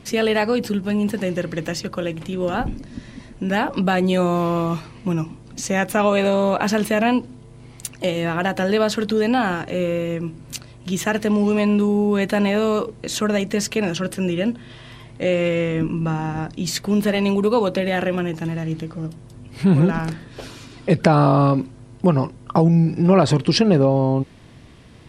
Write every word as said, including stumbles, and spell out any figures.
Zialerako itzulpen gintza eta interpretazio kolektiboa da, baino, bueno, zehatzago edo azaltzearen, e, bagara talde bat sortu dena, e, gizarte mugimenduetan edo sor daitezken edo sortzen diren, e, ba, hizkuntzaren inguruko botere harremanetan eragiteko. Hola. Eta, bueno, hau nola sortu zen edo...